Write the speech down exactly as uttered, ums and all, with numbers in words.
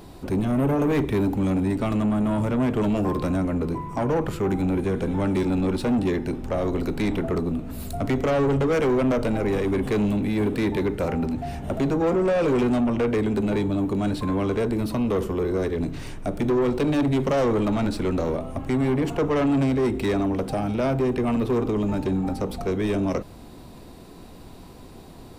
ഞാനൊരാളെ wait ചെയ്ത് നിൽക്കുമ്പോഴാണ് ഈ കാണുന്ന മനോഹരമായിട്ടുള്ള മുഹൂർത്തം ഞാൻ കണ്ടത്. അവിടെ ഓട്ടോറിക്ഷ ഓടിക്കുന്ന ഒരു ചേട്ടൻ വണ്ടിയിൽ നിന്ന് ഒരു സഞ്ചിയായിട്ട് പ്രാവുകൾക്ക് തീറ്റിട്ട് കൊടുക്കുന്നു. അപ്പോൾ ഈ പ്രാവുകളുടെ വരവ് കണ്ടാൽ തന്നെ അറിയാം ഇവർക്ക് എന്നും ഈ ഒരു തീറ്റ കിട്ടാറുണ്ടെന്ന്. അപ്പോൾ ഇതുപോലുള്ള ആളുകൾ നമ്മളുടെ ഇടയിൽ ഉണ്ടെന്ന് അറിയുമ്പോൾ നമുക്ക് മനസ്സിന് വളരെയധികം സന്തോഷമുള്ള ഒരു കാര്യമാണ്. അപ്പോൾ ഇതുപോലെ തന്നെ ആയിരിക്കും ഈ പ്രാവുകളുടെ മനസ്സിലുണ്ടാവുക. അപ്പോൾ ഈ വീഡിയോ ഇഷ്ടപ്പെടുകയാണെന്നുണ്ടെങ്കിൽ ലൈക്ക് ചെയ്യുക. നമ്മുടെ ചാനൽ ആദ്യമായിട്ട് കാണുന്ന സുഹൃത്തുക്കൾ എന്ന് വെച്ചാൽ സബ്സ്ക്രൈബ് ചെയ്യാൻ മറക്കും.